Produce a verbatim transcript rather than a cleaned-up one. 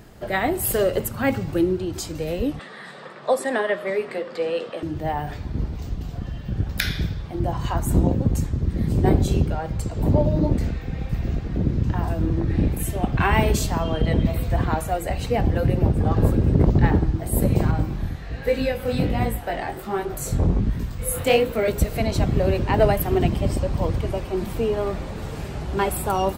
Guys, so it's quite windy today. Also not a very good day in the in the household. Naji got a cold, um, so I showered and left the house. I was actually uploading a vlog for you, um, a sit down video for you guys, but I can't stay for it to finish uploading, otherwise I'm gonna catch the cold because I can feel myself